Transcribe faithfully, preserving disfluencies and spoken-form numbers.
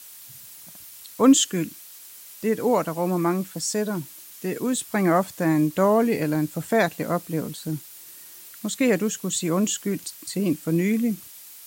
Undskyld. Det er et ord, der rummer mange facetter. Det udspringer ofte af en dårlig eller en forfærdelig oplevelse. Måske har du skulle sige undskyld til en for nylig.